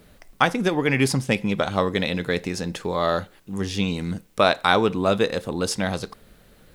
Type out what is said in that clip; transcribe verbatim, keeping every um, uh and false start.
I think that we're going to do some thinking about how we're going to integrate these into our regime, but I would love it if a listener has a